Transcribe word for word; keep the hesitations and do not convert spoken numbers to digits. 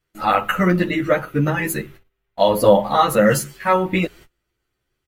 are currently recognized, although others have been